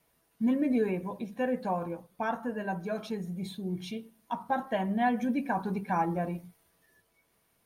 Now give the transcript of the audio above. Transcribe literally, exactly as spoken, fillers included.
Nel Medioevo il territorio, parte della diocesi di Sulci, appartenne al giudicato di Cagliari.